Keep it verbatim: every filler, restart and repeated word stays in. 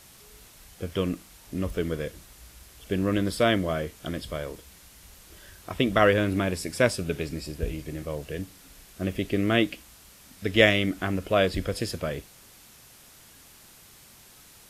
have done nothing with it. It's been running the same way and it's failed. I think Barry Hearn's made a success of the businesses that he's been involved in, and if he can make the game and the players who participate